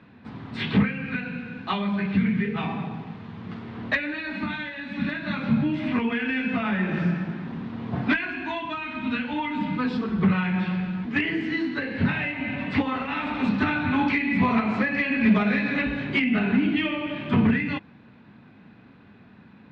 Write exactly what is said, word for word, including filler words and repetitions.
strengthen our security arm. N S I S, let us move from N S I S. Let's go back to the old special branch. This is the time for us to start looking for a second liberation in the region to bring